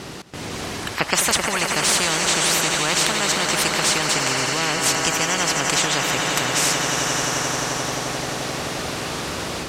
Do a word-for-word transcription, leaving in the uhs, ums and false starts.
Aquestes publicacions substitueixen les notificacions individuals i tenen els mateixos efectes.